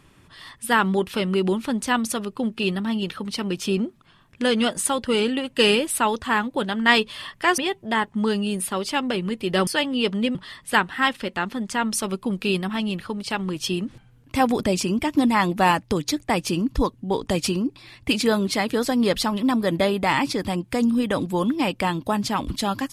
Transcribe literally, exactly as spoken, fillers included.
giảm một phẩy mười bốn phần trăm so với cùng kỳ năm hai nghìn không trăm mười chín. Lợi nhuận sau thuế lũy kế sáu tháng của năm nay, các biết đạt mười nghìn sáu trăm bảy mươi tỷ đồng, doanh nghiệp niêm giảm hai phẩy tám phần trăm so với cùng kỳ năm hai nghìn không trăm mười chín. Theo vụ tài chính các ngân hàng và tổ chức tài chính thuộc Bộ Tài chính, thị trường trái phiếu doanh nghiệp trong những năm gần đây đã trở thành kênh huy động vốn ngày càng quan trọng cho các